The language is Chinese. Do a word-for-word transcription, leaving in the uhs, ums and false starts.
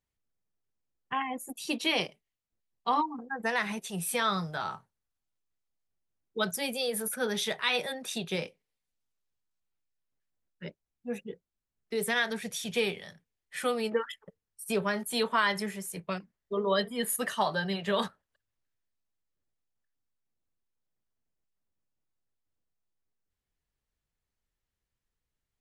I S T J。哦，那咱俩还挺像的。我最近一次测的是 I N T J。对，就是对，咱俩都是 T J 人，说明都是喜欢计划，就是喜欢有逻辑思考的那种。